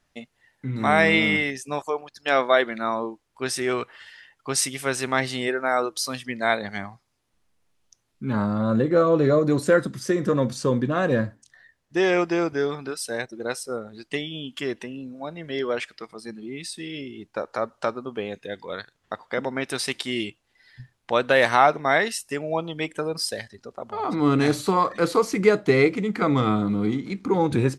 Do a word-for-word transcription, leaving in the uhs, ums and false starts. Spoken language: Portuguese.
Não. Mas não foi muito minha vibe, não. Eu consegui, eu consegui fazer mais dinheiro nas opções binárias mesmo. Ah, legal, legal. Deu certo pra você então na opção binária? Deu, deu, deu, deu certo. Graças a... Já tem, que, tem um ano e meio, eu acho que eu tô fazendo isso e tá, tá, tá dando bem até agora. A qualquer momento eu sei que pode dar errado, mas tem um ano e meio que tá dando certo, então tá bom. Ah, mano, é só, é só seguir a técnica, mano, e, e pronto,